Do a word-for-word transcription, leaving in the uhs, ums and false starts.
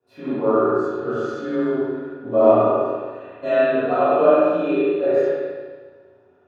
two words: pursue love. And uh, what he ex-